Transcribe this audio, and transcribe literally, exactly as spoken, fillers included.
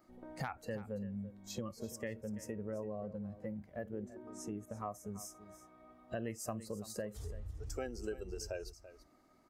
captive and she wants to escape and see the real world, and I think Edward sees the house as at least some sort of safety. The twins live in this house